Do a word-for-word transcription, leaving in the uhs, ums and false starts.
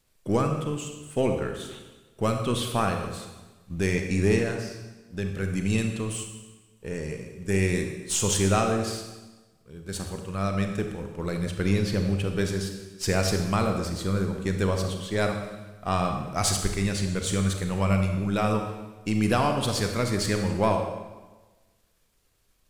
¿Cuántos folders, cuántos files de ideas, de emprendimientos, eh, de sociedades, eh, desafortunadamente por, por la inexperiencia muchas veces se hacen malas decisiones de con quién te vas a asociar, uh, haces pequeñas inversiones que no van a ningún lado y mirábamos hacia atrás y decíamos, wow,